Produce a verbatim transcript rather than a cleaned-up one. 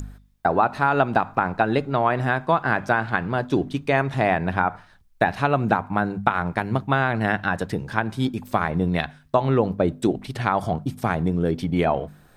แต่ว่าถ้าลำดับต่างกันเล็กน้อยนะฮะก็อาจจะหันมาจูบที่แก้มแทนนะครับแต่ถ้าลำดับมันต่างกันมากๆนะฮะอาจจะถึงขั้นที่อีกฝ่ายนึงเนี่ยต้องลงไปจูบที่เท้าของอีกฝ่ายนึงเลยทีเดียว